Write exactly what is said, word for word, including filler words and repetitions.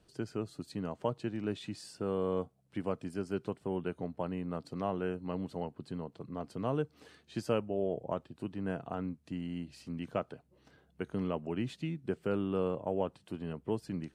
este să susțină afacerile și să privatizeze tot felul de companii naționale, mai mult sau mai puțin naționale, și să aibă o atitudine anti-sindicate. Pe când laburiștii, de fel, au o atitudine pro-sindic,